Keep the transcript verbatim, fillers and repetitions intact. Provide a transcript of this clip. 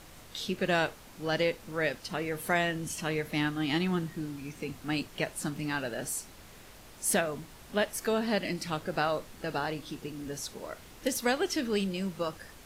keep it up, let it rip. Tell your friends, tell your family, anyone who you think might get something out of this. So let's go ahead and talk about The Body Keeping the Score. This relatively new book